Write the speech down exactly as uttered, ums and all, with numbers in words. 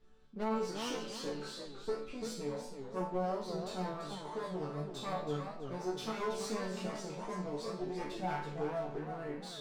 Now as the ship sinks, but piecemeal, the walls and towers crumbling and toppling as the child sandcastle crumbles under the attack of the rapid waves.